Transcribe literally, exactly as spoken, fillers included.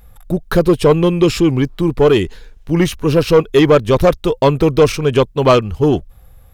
কুখ্যাত চন্দনদস্যুর মৃত্যুর পরে পুলিশ প্রশাসন এইবার যথার্থ অন্তর্দর্শনে যত্নবান হোক।